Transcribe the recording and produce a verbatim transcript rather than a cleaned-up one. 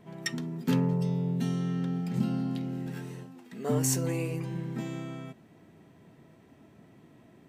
Marceline,